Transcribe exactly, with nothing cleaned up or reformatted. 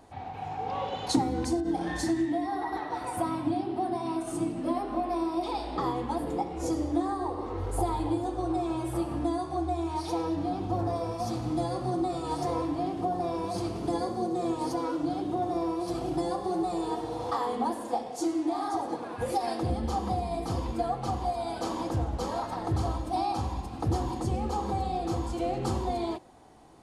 Trying to let you know 사인을 보내 시그널 보내 I must let you know 사인을 보내 시그널 보내 사인을 보내 시그널 보내 사인을 보내 시그널 보내 사인을 보내 시그널 보내 I must let you know 사인을 보내 시그널 보내